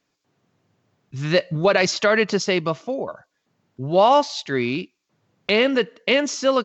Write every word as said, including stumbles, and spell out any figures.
that what I started to say before, Wall Street and the and Silicon